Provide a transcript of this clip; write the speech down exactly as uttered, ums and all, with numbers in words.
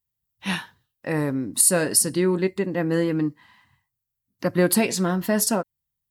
Ja. Øhm, så, så det er jo lidt den der med, jamen, der bliver jo talt så meget om fasthold.